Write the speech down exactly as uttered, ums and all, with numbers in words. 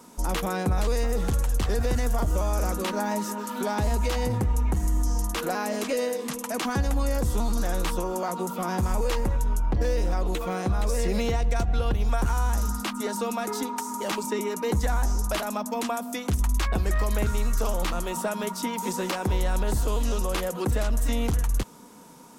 I find my way. Even if I fall, I go rise, fly again, fly again. If I need more soon, then so I go find my way. Hey, I go find my way. See me, I got blood in my eyes, tears on my cheeks. Yeah, must say you be shy, but I'm up on my feet. I me come in town, I me say me chief. You say yeah me, I me some no no yeah, but I'm team.